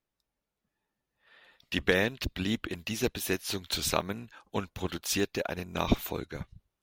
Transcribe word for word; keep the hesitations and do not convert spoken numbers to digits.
Die Band blieb in dieser Besetzung zusammen und produzierte einen Nachfolger.